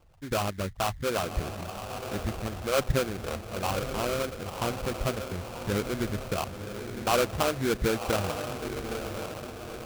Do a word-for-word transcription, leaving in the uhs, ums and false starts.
God does not realize it. It becomes very painful, allowing iron and harmful chemicals to enter the cell. Not a time to the cell.